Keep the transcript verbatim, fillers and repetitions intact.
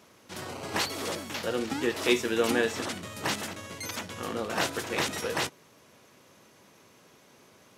Let him get a taste of his own medicine. I don't know if that pertains, but